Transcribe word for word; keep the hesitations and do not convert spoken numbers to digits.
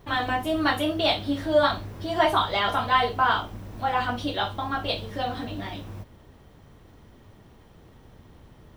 มามาจิ้มมาจิ้มเปลี่ยนที่เครื่องพี่เคยสอนแล้วจำได้หรือเปล่าเวลาทำผิดแล้วต้องมาเปลี่ยนที่เครื่องทำยังไง